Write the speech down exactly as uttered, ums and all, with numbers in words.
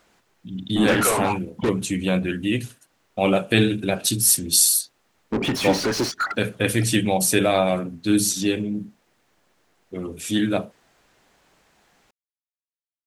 Il y a D'accord. Islande, comme tu viens de le dire. On l'appelle la petite Suisse. Une petite Suisse, ouais, Donc, c'est ça. eff- effectivement, c'est la deuxième euh, ville